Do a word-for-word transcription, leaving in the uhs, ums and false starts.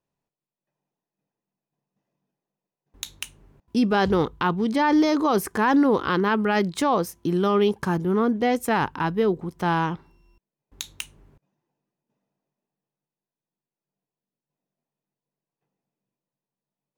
Ìbàdàn, Àbújá, Lagos, Kano, Anambra, Jos, Ìlọrin, Kaduna, Delta, Abẹ́òkúta.